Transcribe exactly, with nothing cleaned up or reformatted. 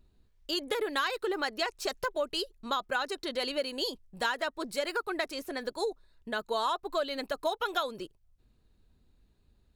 ఇద్దరు నాయకుల మధ్య చెత్త పోటీ మా ప్రాజెక్ట్ డెలివరీని దాదాపు జరగకుండా చేసినందుకు నాకు ఆపుకోలేనంత కోపంగా ఉంది.